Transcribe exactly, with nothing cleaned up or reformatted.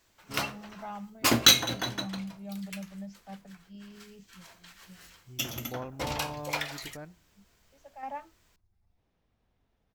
Yang rame yang yang bener-bener strategis gitu. Di di mall-mall gitu kan. Tapi sekarang